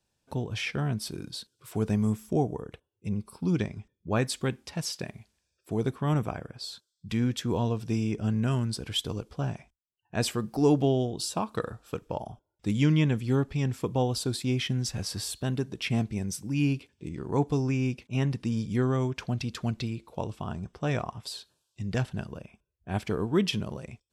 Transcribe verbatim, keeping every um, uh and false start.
assurances before they move forward, including widespread testing for the coronavirus due to all of the unknowns that are still at play. As for global soccer football, the Union of European Football Associations has suspended the Champions League, the Europa League, and the Euro twenty twenty qualifying playoffs indefinitely, after originally